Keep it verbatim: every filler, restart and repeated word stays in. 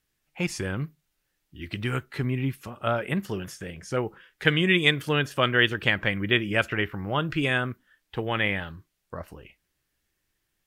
hey, Sim, you could do a community uh, influence thing. So community influence fundraiser campaign. We did it yesterday from one p m to one a m roughly.